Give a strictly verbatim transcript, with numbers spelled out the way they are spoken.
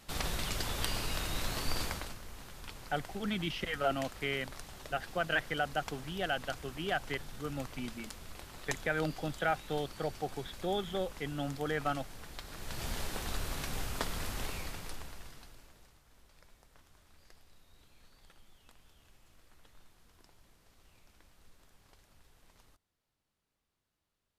Alcuni dicevano che la squadra che l'ha dato via l'ha dato via per due motivi: perché aveva un contratto troppo costoso e non volevano